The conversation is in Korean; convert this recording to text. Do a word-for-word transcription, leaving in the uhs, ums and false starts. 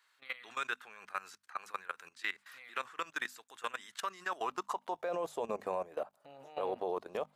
네. 노무현 대통령 당, 당선이라든지 네. 이런 흐름들이 있었고 저는 이천이 년 월드컵도 빼놓을 수 없는 경험이다 음. 라고 보거든요.